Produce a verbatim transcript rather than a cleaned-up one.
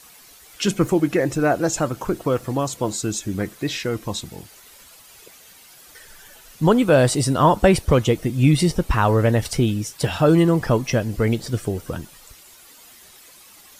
Just before we get into that, let's have a quick word from our sponsors who make this show possible. Monuverse is an art-based project that uses the power of N F Ts to hone in on culture and bring it to the forefront.